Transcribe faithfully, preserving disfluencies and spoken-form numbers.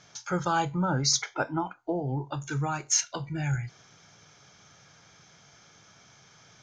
provide most but not all of the rights of marriage.